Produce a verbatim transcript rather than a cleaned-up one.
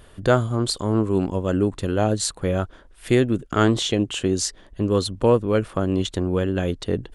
Durham's own room overlooked a large square filled with ancient trees and was both well furnished and well lighted.